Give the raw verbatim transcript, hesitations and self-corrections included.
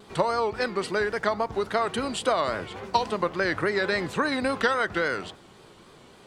toiled endlessly to come up with cartoon stars, ultimately creating three new characters.